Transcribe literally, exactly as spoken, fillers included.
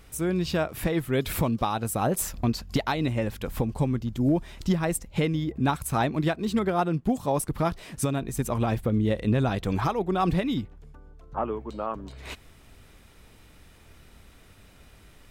Persönlicher Favorite von Badesalz und die eine Hälfte vom Comedy-Duo, die heißt Henny Nachtsheim und die hat nicht nur gerade ein Buch rausgebracht, sondern ist jetzt auch live bei mir in der Leitung. Hallo, guten Abend, Henny. Hallo, guten Abend.